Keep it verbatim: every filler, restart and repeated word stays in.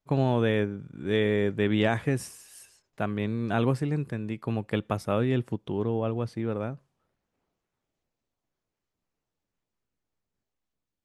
como de, de, de viajes, también algo así le entendí, como que el pasado y el futuro o algo así, ¿verdad?